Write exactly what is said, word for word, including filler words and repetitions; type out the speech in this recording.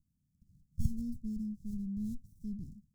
I was waiting for the next C D.